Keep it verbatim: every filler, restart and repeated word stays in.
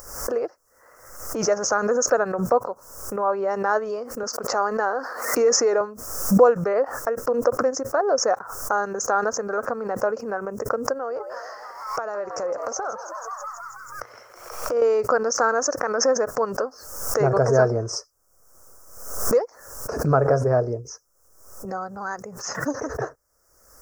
salir y ya se estaban desesperando un poco. No había nadie, no escuchaban nada y decidieron volver al punto principal, o sea, a donde estaban haciendo la caminata originalmente con tu novia, para ver qué había pasado. Eh, cuando estaban acercándose a ese punto, te marcas digo de aliens. ¿Bien? Marcas de aliens. No, no aliens.